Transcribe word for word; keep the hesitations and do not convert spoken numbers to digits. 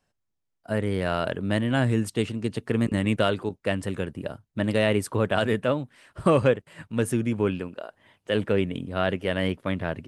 अरे यार, मैंने ना हिल स्टेशन के चक्कर में नैनीताल को कैंसिल कर दिया। मैंने कहा यार इसको हटा देता हूँ और मसूरी बोल लूँगा। चल कोई नहीं, हार गया ना, एक पॉइंट हार